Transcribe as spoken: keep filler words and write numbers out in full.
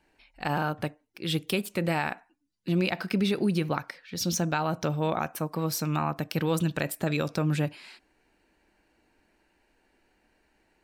Uh, takže keď teda, že mi ako keby, že ujde vlak, že som sa bála toho a celkovo som mala také rôzne predstavy o tom, že